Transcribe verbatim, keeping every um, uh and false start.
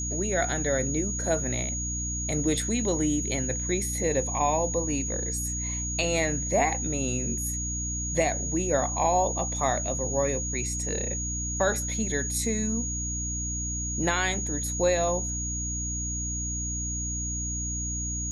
we are under a new covenant in which we believe in the priesthood of all believers. And that means that we are all a part of a royal priesthood. First Peter two, nine through twelve.